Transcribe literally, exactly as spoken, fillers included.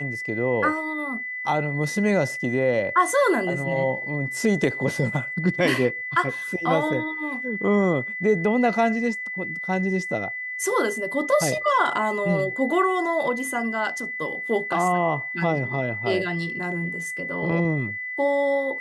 んですけど、ああの、娘が好きで、あ、あ、そうなんあですね。の、うん、ついていくことがあるぐらいで、あ、はい、すいません。ああ、うん。で、どんな感じでし、こ感じでしたそうですね。今年はい。は、あの、うん。小五郎のおじさんがちょっとフォーカスされたああ、感じのはいはいはい。映画になるんですけど、うん。こう、